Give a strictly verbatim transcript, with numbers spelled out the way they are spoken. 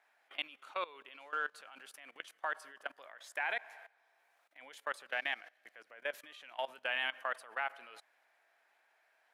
any code in order to understand which parts of your template are static and which parts are dynamic, because by definition, all the dynamic parts are wrapped in those